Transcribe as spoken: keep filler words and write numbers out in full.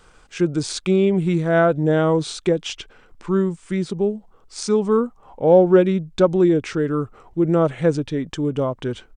Should the scheme he had now sketched prove feasible, Silver, already doubly a traitor, would not hesitate to adopt it.